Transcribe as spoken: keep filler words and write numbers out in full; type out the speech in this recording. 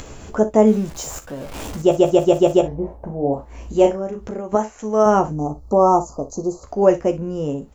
католическое, я, я, я, я, я, я, Рождество. Я говорю православная Пасха через сколько дней.